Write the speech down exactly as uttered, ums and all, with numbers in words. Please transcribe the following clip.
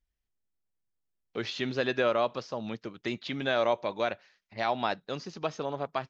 Os times ali da Europa são muito. Tem time na Europa agora, Real Madrid. Eu não sei se o Barcelona vai, par-